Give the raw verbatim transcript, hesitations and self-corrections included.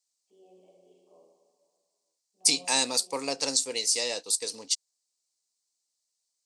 Sí, además por la transferencia de datos que es mucho.